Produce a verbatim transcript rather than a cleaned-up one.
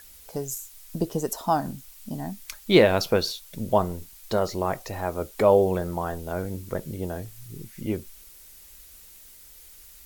because because it's home, you know. Yeah, I suppose one does like to have a goal in mind, though, and when you know if you